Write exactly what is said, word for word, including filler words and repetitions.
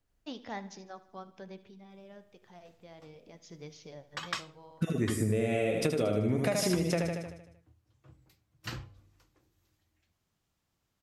いい感じのフォントでピナレロって書いてあるやつですよね、ロゴ。そうですね。ちょっとあの昔めちゃくちゃ